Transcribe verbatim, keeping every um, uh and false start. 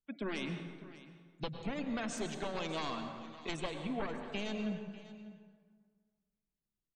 Three, the big message going on is that you are in